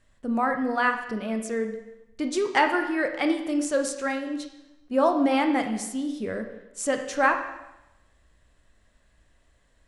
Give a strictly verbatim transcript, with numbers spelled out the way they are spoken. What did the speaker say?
The marten laughed and answered, "Did you ever hear anything so strange? The old man that you see here set trap